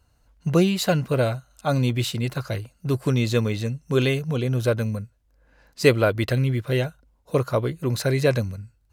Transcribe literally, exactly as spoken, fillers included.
बै सानफोरा आंनि बिसिनि थाखाय दुखुनि जोमैजों मोले-मोले नुजादोंमोन, जेब्ला बिथांनि बिफाया हरखाबै रुंसारि जादोंमोन।